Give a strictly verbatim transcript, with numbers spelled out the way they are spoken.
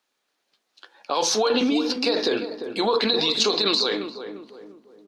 Ɣef walim i yi-tekkatem, iwakken ad yettu timẓin.